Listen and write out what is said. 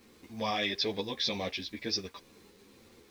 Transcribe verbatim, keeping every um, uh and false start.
why it's overlooked so much is because of the